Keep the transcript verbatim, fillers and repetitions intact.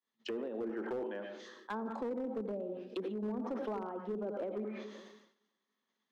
Jaylene, what is your quote, man? Um, quote of the day: if you want to fly, give up every...